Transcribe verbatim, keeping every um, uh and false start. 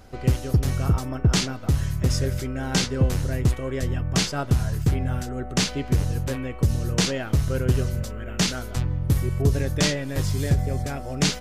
Porque ellos nunca aman a nada. Es el final de otra historia ya pasada. El final o el principio, depende como lo vean, pero ellos no verán nada. Y púdrete en el silencio que agoniza.